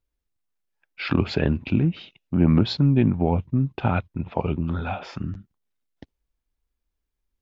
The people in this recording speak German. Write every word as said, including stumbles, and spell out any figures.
Schlussendlich, wir müssen den Worten Taten folgen lassen.